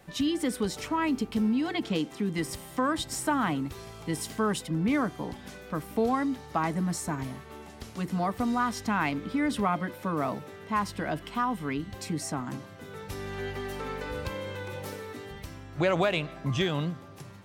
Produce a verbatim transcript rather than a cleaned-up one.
Jesus was trying to communicate through this first sign, this first miracle performed by the Messiah. With more from last time, here's Robert Furrow, pastor of Calvary, Tucson. We had a wedding in June,